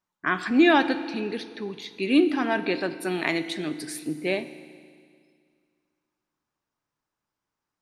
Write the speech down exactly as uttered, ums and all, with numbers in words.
Анхны одод тэнгэрт түүж гэрийн тоноор гялалзан анивчин үзэгсэнтэй.